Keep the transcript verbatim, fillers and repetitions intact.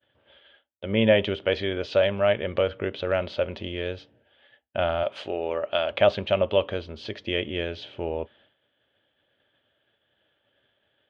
The mean age was basically the same, right, in both groups, around seventy years uh, for uh, calcium channel blockers and sixty-eight years for